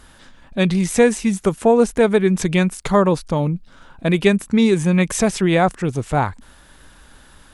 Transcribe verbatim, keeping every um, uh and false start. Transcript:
And he says he's the fullest evidence against Cardlestone, and against me as an accessory after the fact.